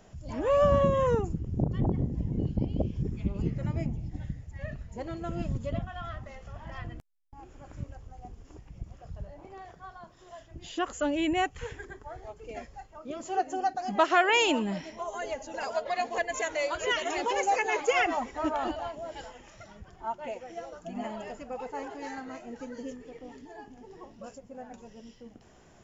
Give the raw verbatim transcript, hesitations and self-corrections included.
Woo! Dito na, Beng. Ganun lang, Beng. Ganun ka lang, ate. Shucks, ang init. Okay. Yung sulat-sulat ang Bahrain. Oo, yan, sulat. Huwag mo lang buhan na siya, ate. Malas ka na dyan. Okay. Kasi babasahin ko yan na maintindihin ko to. Bakit sila nagkaganito?